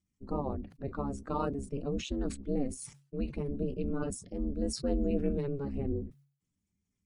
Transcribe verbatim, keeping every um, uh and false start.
God. Because God is the ocean of bliss, we can be immersed in bliss when we remember Him.